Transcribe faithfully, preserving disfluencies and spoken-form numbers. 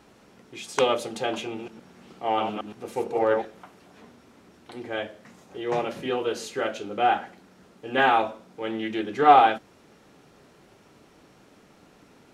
You should still have some tension on the footboard. Okay, you want to feel this stretch in the back. And now, when you do the drive,